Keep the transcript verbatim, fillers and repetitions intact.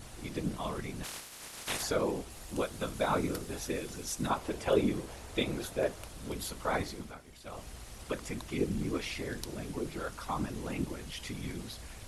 you didn't already know. So what the value of this is, is not to tell you things that would surprise you about yourself, but to give you a shared language or a common language to use